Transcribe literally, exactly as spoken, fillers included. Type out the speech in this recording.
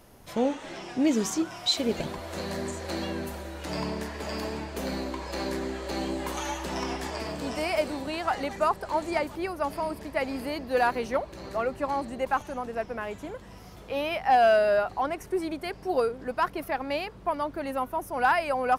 mais aussi chez les pairs. L'idée est d'ouvrir les portes en V I P aux enfants hospitalisés de la région, en l'occurrence du département des Alpes-Maritimes, et euh, en exclusivité pour eux. Le parc est fermé pendant que les enfants sont là et on leur